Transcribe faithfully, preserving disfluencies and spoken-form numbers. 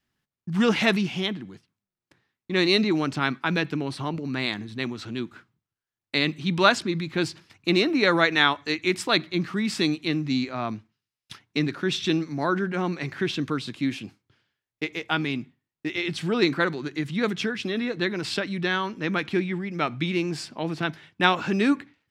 real heavy-handed with you. You know, in India one time, I met the most humble man. His name was Hanuk. And he blessed me because in India right now, it's like increasing in the um, in the Christian martyrdom and Christian persecution. It, it, I mean, it, it's really incredible. If you have a church in India, they're going to set you down. They might kill you reading about beatings all the time. Now, Hanuk,